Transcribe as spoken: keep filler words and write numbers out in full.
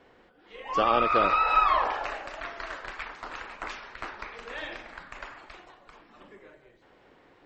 to Hanukkah.